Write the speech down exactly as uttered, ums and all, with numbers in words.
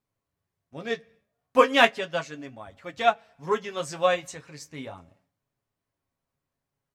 Вони поняття навіть не мають, хоча вроді називаються християни.